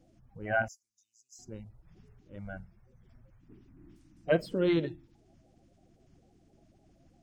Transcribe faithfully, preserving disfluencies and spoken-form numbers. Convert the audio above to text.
We ask in Jesus' name. Amen. Let's read